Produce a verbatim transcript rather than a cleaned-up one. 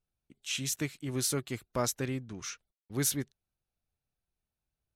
чистых и высоких пастырей душ. Высвет...